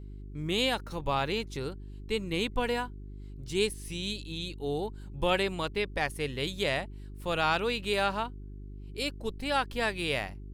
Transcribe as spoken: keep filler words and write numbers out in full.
में अखबारें च ते नेईं पढ़ेआ जे सी ई ओ बड़े मते पैसे लेइयै फरार होई गेआ हा। एह् कु'त्थै आखेआ गेआ ऐ?